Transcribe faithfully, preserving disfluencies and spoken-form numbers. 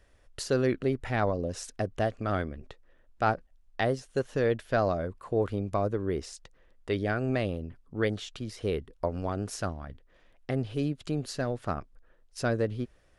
absolutely powerless at that moment, but as the third fellow caught him by the wrist, the young man wrenched his head on one side and heaved himself up so that he